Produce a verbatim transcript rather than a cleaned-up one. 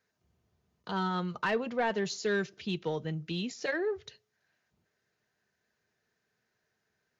Um, I would rather serve people than be served.